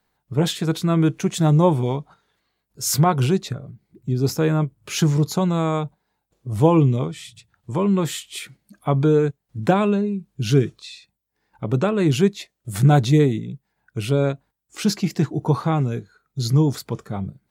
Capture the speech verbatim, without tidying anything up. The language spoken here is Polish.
Wreszcie zaczynamy czuć na nowo smak życia i zostaje nam przywrócona wolność, wolność, aby dalej żyć, aby dalej żyć w nadziei, że wszystkich tych ukochanych znów spotkamy.